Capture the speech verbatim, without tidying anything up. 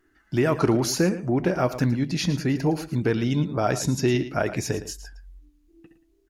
Lea Große wurde auf dem Jüdischen Friedhof in Berlin-Weißensee beigesetzt.